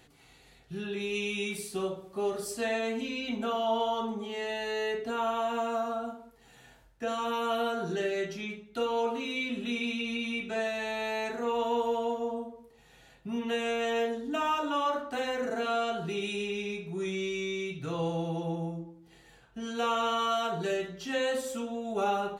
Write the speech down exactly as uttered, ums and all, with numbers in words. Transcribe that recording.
Li soccorse in ogni età, dall'Egitto li liberò, nella lor terra li guidò, la legge sua